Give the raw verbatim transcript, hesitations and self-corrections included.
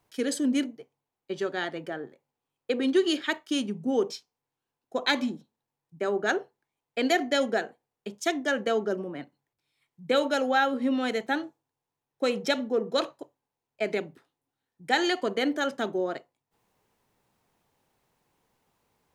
resudirde e jogade galle e ɓe jogi hakkeji gooti ko adi dewgal e nder dewgal e caggal dewgal mumen dewgal wawi himoyde tan koye jabgol gorko e debbo galle ko dental tagore